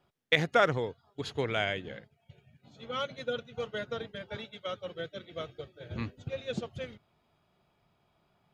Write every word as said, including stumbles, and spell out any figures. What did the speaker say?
बेहतर हो उसको लाया जाए। सीवान की धरती पर बेहतरी बेहतरी की बात और बेहतर की बात करते हैं, उसके लिए सबसे